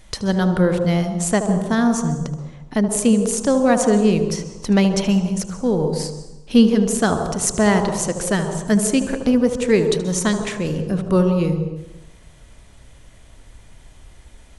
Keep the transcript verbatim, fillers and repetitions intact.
to the number of near seven thousand, and seemed still resolute to maintain his course. He himself despaired of success and secretly withdrew to the sanctuary of Beaulieu.